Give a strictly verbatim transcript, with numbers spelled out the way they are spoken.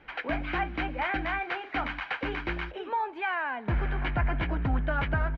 وتحقق امانيكم. مونديال